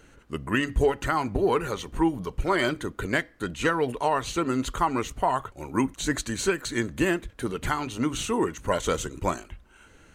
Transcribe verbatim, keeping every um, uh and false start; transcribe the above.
The Greenport Town Board has approved the plan to connect the Gerald R. Simmons Commerce Park on Route sixty-six in Ghent to the town's new sewage processing plant.